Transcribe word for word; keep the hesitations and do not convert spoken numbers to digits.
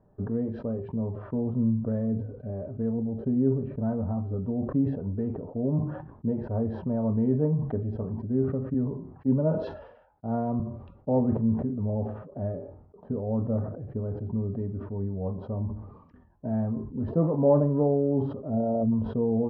A great selection of frozen bread uh, available to you, which you can either have as a dough piece and bake at home. Makes the house smell amazing, gives you something to do for a few few minutes. Um, or we can cook them off uh, to order if you let us know the day before you want some. Um, we've still got morning rolls, um, so